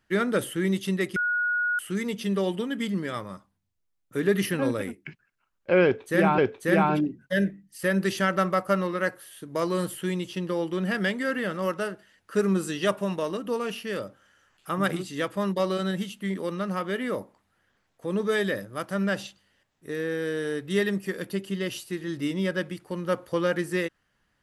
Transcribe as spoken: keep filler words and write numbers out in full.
Biliyorsun da suyun içindeki suyun içinde olduğunu bilmiyor ama. Öyle düşün olayı. Evet, Sen yani sen yani sen sen dışarıdan bakan olarak balığın suyun içinde olduğunu hemen görüyorsun. Orada kırmızı Japon balığı dolaşıyor. hı Ama hı, hiç Japon balığının hiç dü- ondan haberi yok. Konu böyle. Vatandaş e, diyelim ki ötekileştirildiğini ya da bir konuda polarize